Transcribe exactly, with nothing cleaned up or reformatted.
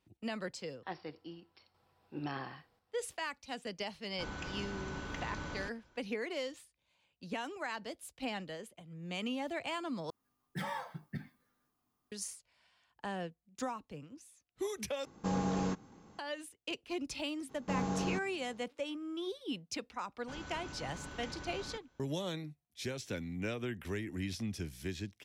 Number two. I said, eat my. This fact has a definite you factor, but here it is. Young rabbits, pandas, and many other animals uh, droppings. Who does? Because it contains the bacteria that they need to properly digest vegetation. For one, just another great reason to visit